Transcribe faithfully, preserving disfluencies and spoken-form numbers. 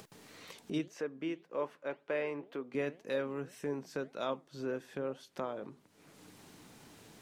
It's a bit of a pain to get everything set up the first time.